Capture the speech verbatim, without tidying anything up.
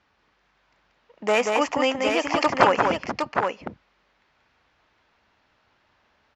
Да искусственный интеллект тупой, ты тупой.